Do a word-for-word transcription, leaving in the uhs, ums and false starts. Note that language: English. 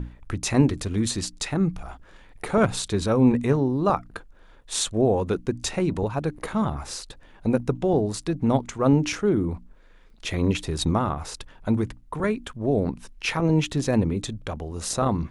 pretended to lose his temper, cursed his own ill luck, swore that the table had a cast, and that the balls did not run true, changed his mast, and with great warmth challenged his enemy to double the sum.